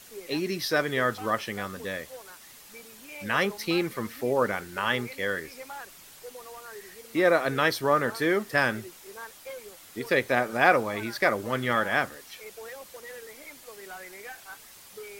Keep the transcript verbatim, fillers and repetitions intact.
eighty-seven yards rushing on the day. nineteen from Ford on nine carries. He had a, a nice run or two, ten. You take that, that away, he's got a one-yard average.